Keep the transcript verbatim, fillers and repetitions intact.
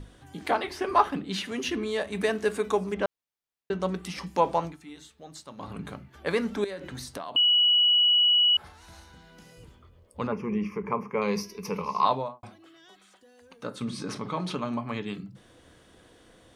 Ich kann nichts mehr machen. Ich wünsche mir eventuell kommt mit, damit ich Superbahngefäß Monster machen kann. Eventuell du Star. Und natürlich für Kampfgeist et cetera. Aber dazu müssen wir erstmal kommen. Solange machen wir hier den